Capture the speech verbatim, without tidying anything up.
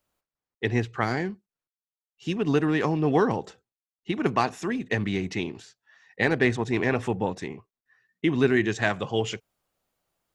in his prime, he would literally own the world. He would have bought three N B A teams and a baseball team and a football team. He would literally just have the whole Chicago